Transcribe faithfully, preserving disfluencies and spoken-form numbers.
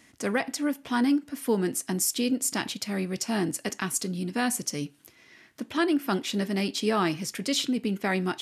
Director of Planning, Performance and Student Statutory Returns at Aston University. The planning function of an H E I has traditionally been very much